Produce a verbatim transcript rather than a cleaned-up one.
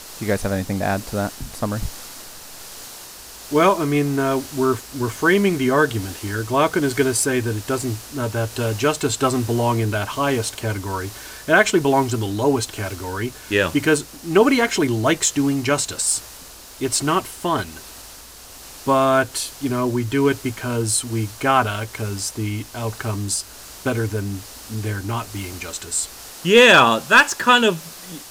Do you guys have anything to add to that summary? Well, I mean, uh, we're we're framing the argument here. Glaucon is going to say that it doesn't uh, that uh, justice doesn't belong in that highest category. It actually belongs in the lowest category. Yeah. Because nobody actually likes doing justice. It's not fun. But, you know, we do it because we gotta, because the outcome's better than there not being justice. Yeah, that's kind of...